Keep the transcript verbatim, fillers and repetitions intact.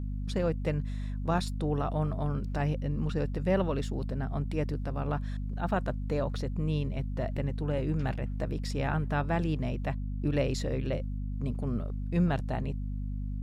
Museoiden vastuulla on, on, tai museoiden velvollisuutena on tietyllä tavalla avata teokset niin, että ne tulee ymmärrettäviksi ja antaa välineitä yleisöille niin kuin ymmärtää niitä